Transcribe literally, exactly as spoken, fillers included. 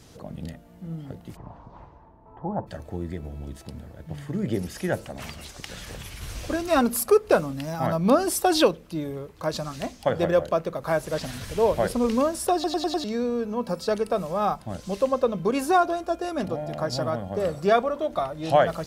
感にね、うん、入っていきます。どうやったらこういうゲームを思いつくんだろう。やっぱ古いゲーム好きだったな、作った人。これね、あの作ったのね、はい、あのムーンスタジオっていう会社なのね、デベロッパーっていうか開発会社なんだけど、はい、そのムーンスタジオっていうのを立ち上げたのはもともとブリザードエンターテインメントっていう会社があって、ディアブロとか有名な会